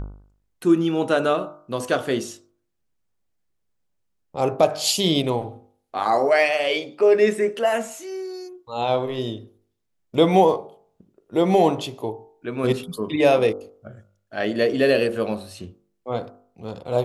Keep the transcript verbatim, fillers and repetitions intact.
Tony Montana dans Scarface. Al Pacino. Ah ouais, il connaît ses classiques. Ah oui. Le, Mon- le Monchico. Le Et tout ce Monchico. qu'il y a avec. Ouais. Ah, il a, il a les références aussi. Ouais. Ouais. À la